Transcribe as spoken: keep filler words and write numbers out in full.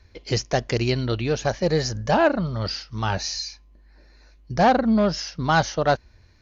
está queriendo Dios hacer es darnos más, darnos más oración.